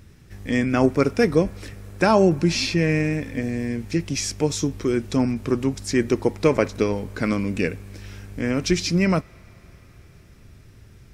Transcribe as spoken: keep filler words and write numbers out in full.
Na upartego dałoby się w jakiś sposób tą produkcję dokoptować do kanonu gier. Oczywiście nie ma